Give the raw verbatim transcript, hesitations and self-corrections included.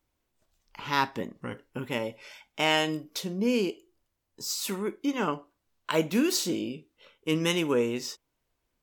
happen. Right. Okay. And to me, you know, I do see in many ways